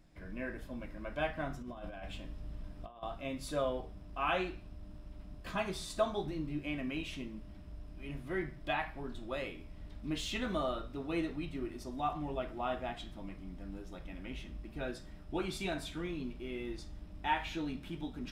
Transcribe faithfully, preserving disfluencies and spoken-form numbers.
narrative filmmaker. My background's in live action. Uh, and so I kind of stumbled into animation in a very backwards way. Machinima, the way that we do it, is a lot more like live action filmmaking than it is like animation, because what you see on screen is actually people controlling